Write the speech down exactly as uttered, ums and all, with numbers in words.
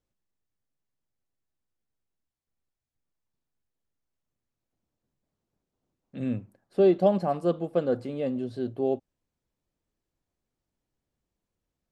嗯，所以通常这部分的经验就是多。